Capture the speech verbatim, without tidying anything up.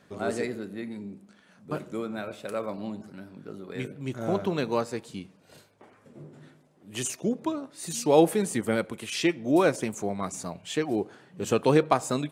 Mas aí eu digo, Dona, ela cheirava muito, né? Muita zoeira. Me, me ah. conta um negócio aqui. Desculpa se soar ofensivo, é porque chegou essa informação. Chegou. Eu só estou repassando